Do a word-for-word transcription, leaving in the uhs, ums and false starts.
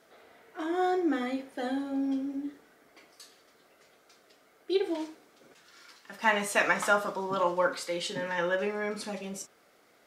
on my phone. Beautiful. I've kind of set myself up a little workstation in my living room so I can